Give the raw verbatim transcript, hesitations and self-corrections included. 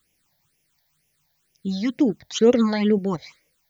ютуб черная любовь